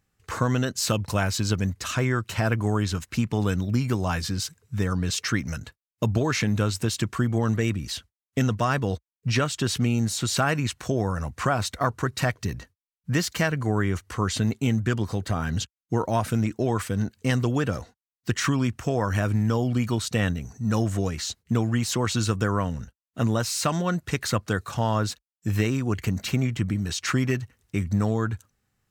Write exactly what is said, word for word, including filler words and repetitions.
permanent subclasses of entire categories of people and legalizes their mistreatment. Abortion does this to preborn babies. In the Bible, justice means society's poor and oppressed are protected. This category of person in biblical times were often the orphan and the widow. The truly poor have no legal standing, no voice, no resources of their own. Unless someone picks up their cause, they would continue to be mistreated, ignored,